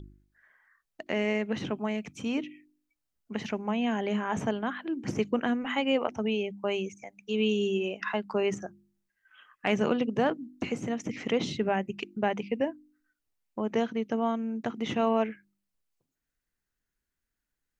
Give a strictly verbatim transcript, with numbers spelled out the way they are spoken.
أه بشرب مية كتير. بشرب مية عليها عسل نحل، بس يكون اهم حاجة يبقى طبيعي كويس، يعني تجيبي حاجة كويسة. عايزة اقولك ده بتحسي نفسك فريش بعد ك... بعد كده. وتاخدي طبعا تاخدي شاور.